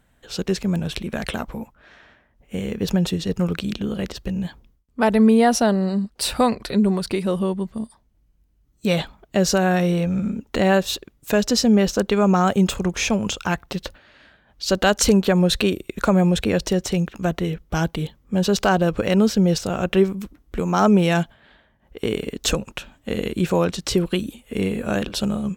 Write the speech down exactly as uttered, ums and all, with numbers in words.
Så det skal man også lige være klar på, øh, hvis man synes, etnologi lyder rigtig spændende. Var det mere sådan tungt, end du måske havde håbet på? Ja, altså øh, deres første semester, det var meget introduktionsagtigt. Så der tænkte jeg måske, kom jeg måske også til at tænke, var det bare det? Men så startede jeg på andet semester, og det blev meget mere øh, tungt øh, i forhold til teori øh, og alt sådan noget.